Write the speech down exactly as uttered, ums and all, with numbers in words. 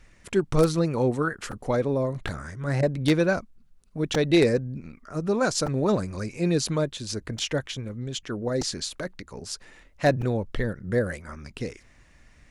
After puzzling over it for quite a long time, I had to give it up, which I did, the less unwillingly, inasmuch as the construction of Mister Weiss's spectacles had no apparent bearing on the case.